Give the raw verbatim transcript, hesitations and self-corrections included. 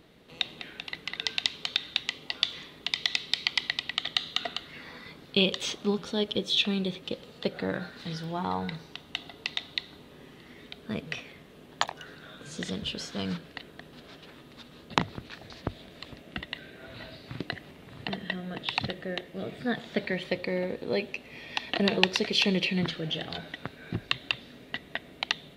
It looks like it's trying to get thicker as well. Like, this is interesting. How much thicker? Well, it's not thicker, thicker. Like, I don't know, it looks like it's trying to turn into a gel.